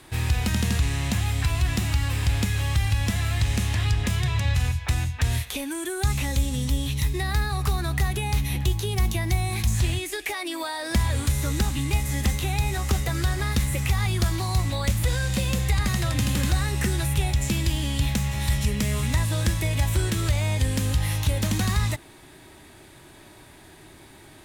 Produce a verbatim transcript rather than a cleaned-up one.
煙る明かりになおこの影生きなきゃね。静かに笑うその微熱だけ残ったまま、世界はもう燃え尽きたのに。ブランクのスケッチに夢をなぞる手が震えるけどまだ